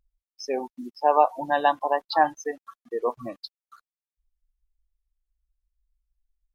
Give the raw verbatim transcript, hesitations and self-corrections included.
se utilizaba una lámpara Chance de dos mechas.